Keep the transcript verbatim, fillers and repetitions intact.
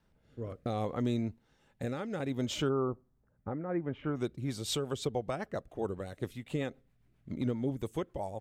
Right. Uh, I mean, and I'm not even sure. I'm not even sure that he's a serviceable backup quarterback if you can't, you know, move the football.